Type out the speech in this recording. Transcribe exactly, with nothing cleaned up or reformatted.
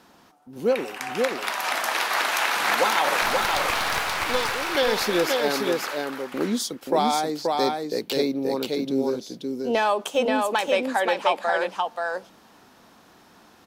Really, really. Wow, wow. Now, let me ask you this, Amber. This, Amber. Were you surprised, Were you surprised that, that Caden wanted, to do, wanted to do this? No, Caden's no, my big-hearted helper. helper.